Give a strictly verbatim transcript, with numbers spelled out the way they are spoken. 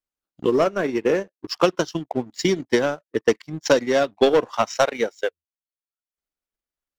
Nolanahi ere, euskaltasun kontzientea eta ekintzailea gogor jazarria zen.